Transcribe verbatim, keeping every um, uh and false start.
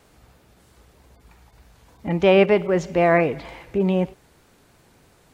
And David was buried beneath